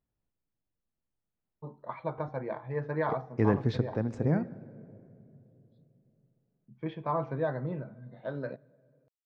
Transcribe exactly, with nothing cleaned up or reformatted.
احلى بتاع سريعه، هي سريعه اصلا، ايه ده، اتعمل الفيشه سريعه بتعمل سريعه؟ الفيش اتعمل سريعه جميله، حل.